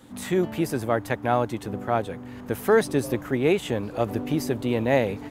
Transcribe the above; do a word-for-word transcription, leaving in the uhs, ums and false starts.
two pieces of our technology to the project. The first is the creation of the piece of D N A